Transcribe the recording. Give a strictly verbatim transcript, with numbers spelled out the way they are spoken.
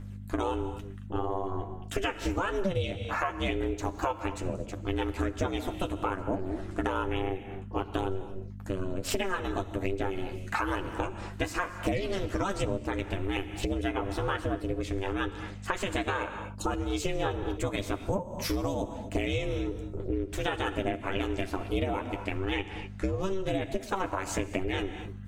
그런 어, 투자 기관들이 하기에는 적합할지 모르죠. 왜냐하면 결정의 속도도 빠르고 그 다음에 어떤 그 실행하는 것도 굉장히 강하니까. 근데 사, 개인은 그러지 못하기 때문에 지금 제가 무슨 말씀을 드리고 싶냐면, 사실 제가 건 이십 년 이쪽에 있었고 주로 개인 투자자들에 관련돼서 일해왔기 때문에 그분들의 특성을 봤을 때는